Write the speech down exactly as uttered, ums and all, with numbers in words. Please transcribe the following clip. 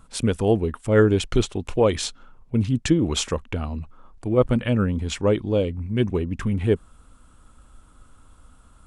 Smith Oldwick fired his pistol twice when he too was struck down, the weapon entering his right leg midway between hip